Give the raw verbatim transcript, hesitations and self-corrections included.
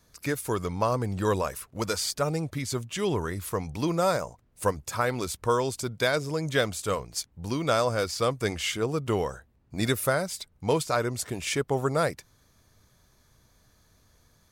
Gift for the mom in your life with a stunning piece of jewelry from Blue Nile. From timeless pearls to dazzling gemstones, Blue Nile has something she'll adore. Need it fast? Most items can ship overnight.